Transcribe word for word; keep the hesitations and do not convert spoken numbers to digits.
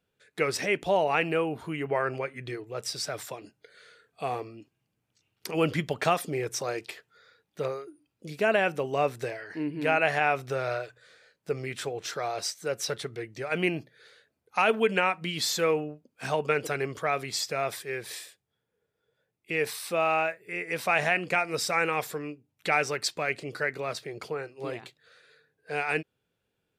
goes, hey, Paul, I know who you are and what you do. Let's just have fun. Um, when people cuff me, it's like the you got to have the love there. Mm-hmm. You got to have the the mutual trust. That's such a big deal. I mean, I would not be so hell-bent on improv-y stuff if if uh, if I hadn't gotten the sign-off from guys like Spike and Craig Gillespie and Clint. Like, yeah. uh, I